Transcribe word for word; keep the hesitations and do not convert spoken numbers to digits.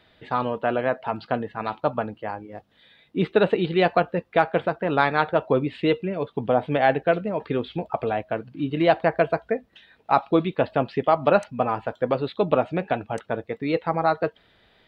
निशान होता है, लगा थम्स का निशान आपका बन के आ गया है। इस तरह से इजीली आप करते क्या कर सकते हैं, लाइन आर्ट का कोई भी शेप लें, उसको ब्रश में ऐड कर दें और फिर उसको अप्लाई कर दें। इजीली आप क्या कर सकते हैं, आप कोई भी कस्टम शेप आप ब्रश बना सकते हैं, बस उसको ब्रश में कन्वर्ट करके। तो ये था हमारा आज का